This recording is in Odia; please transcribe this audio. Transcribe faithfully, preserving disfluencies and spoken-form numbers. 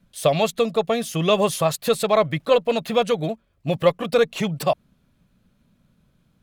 ସମସ୍ତଙ୍କ ପାଇଁ ସୁଲଭ ସ୍ୱାସ୍ଥ୍ୟସେବାର ବିକଳ୍ପ ନଥିବା ଯୋଗୁଁ ମୁଁ ପ୍ରକୃତରେ କ୍ଷୁବ୍ଧ।